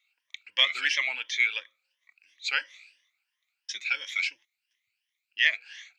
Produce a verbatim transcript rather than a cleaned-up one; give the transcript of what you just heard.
But the reason I wanted to, like... Sorry? To how official? Yeah.